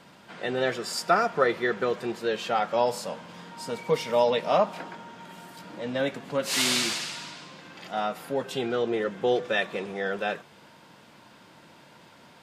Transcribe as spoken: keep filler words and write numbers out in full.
And then there's a stop right here built into this shock also. So let's push it all the way up, and then we can put the uh, fourteen millimeter bolt back in here. That